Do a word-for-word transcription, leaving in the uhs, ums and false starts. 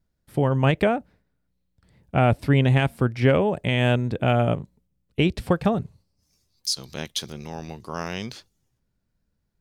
for Micah, uh, three and a half for Joe, and uh, eight for Kellen. So back to the normal grind.